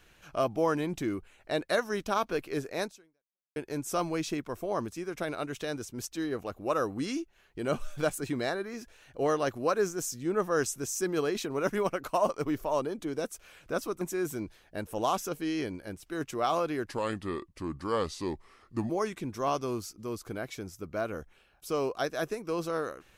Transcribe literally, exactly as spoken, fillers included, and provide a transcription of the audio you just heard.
uh, born into. And every topic is answering in, in some way, shape, or form. It's either trying to understand this mystery of like, what are we? You know, that's the humanities, or like, what is this universe, this simulation, whatever you want to call it, that we've fallen into? That's that's what this is, and and philosophy and, and spirituality are trying to to address. So the more you can draw those those connections, the better. So I, I think those are